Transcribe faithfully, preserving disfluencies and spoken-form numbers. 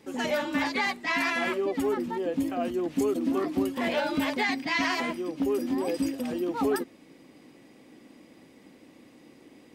Ayo madada. Ayo bori ni ayo bori bori. Ayo madada. Ayo bori ni ayo bori.